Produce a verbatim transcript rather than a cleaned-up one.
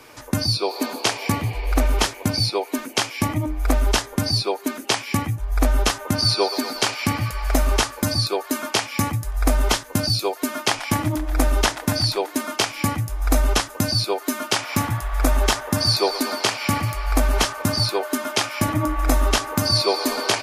silky machine, silky machine, silky machine, silky machine, silky machine, silky machine, silky machine, silky machine, silky machine, silky machine, silky